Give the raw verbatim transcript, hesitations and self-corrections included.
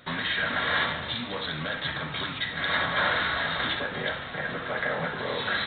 mission he wasn't meant to complete. He set me up, man. It looked like I went rogue.